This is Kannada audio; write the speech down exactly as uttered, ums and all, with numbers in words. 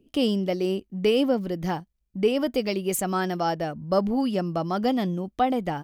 ಆಕೆಯಿಂದಲೇ ದೇವವೃಧ ದೇವತೆಗಳಿಗೆ ಸಮಾನವಾದ ಬಭು ಎಂಬ ಮಗನನ್ನು ಪಡೆದ.